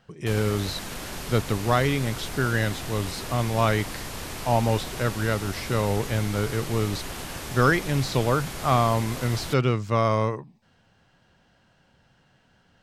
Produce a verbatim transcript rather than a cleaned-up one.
is that the writing experience was unlike almost every other show, and that it was very insular. Um, instead of uh,